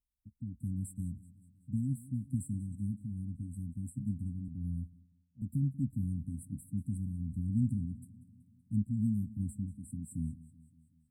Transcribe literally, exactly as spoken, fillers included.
Afghanistan, those focus on their priorities are basically driven by the two key priorities which focus on our driving growth, improving operational efficiency,